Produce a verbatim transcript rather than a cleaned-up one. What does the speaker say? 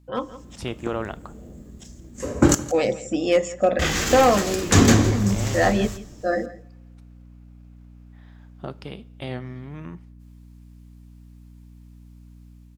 ¿no? Sí, tiburón blanco. Pues sí, es correcto. Te da bien esto, ¿eh? Ok. Um...